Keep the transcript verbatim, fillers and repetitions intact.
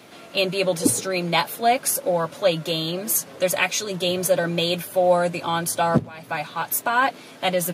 and be able to stream Netflix or play games. There's actually games that are made for the OnStar Wi-Fi hotspot that is